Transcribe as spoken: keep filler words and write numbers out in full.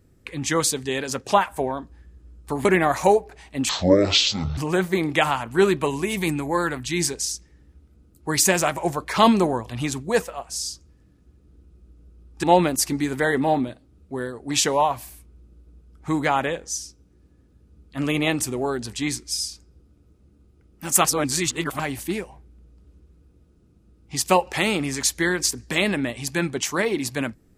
and Joseph did as a platform for putting our hope and trust in the living God, really believing the word of Jesus, where he says, I've overcome the world and he's with us. The moments can be the very moment where we show off who God is and lean into the words of Jesus. That's not so easy for how you feel. He's felt pain. He's experienced abandonment. He's been betrayed. He's been